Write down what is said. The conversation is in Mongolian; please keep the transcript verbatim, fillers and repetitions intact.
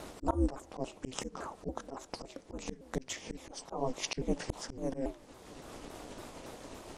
нам давтвал бэлэг, үг давтвал бүлэг гэж хэл устгавал хичээгээд хэлсэнээрээ